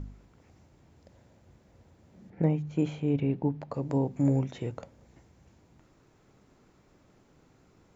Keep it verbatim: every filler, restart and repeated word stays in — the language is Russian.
найти серии губка боб мультик